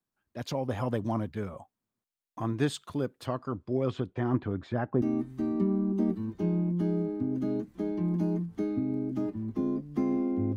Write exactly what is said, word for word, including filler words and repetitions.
That's all the hell they want to do. On this clip, Tucker boils it down to exactly.